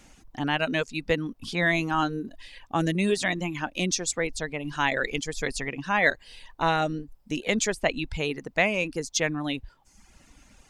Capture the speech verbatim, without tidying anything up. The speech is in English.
And I don't know if you've been hearing on on the news or anything how interest rates are getting higher. Interest rates are getting higher. Um, the interest that you pay to the bank is generally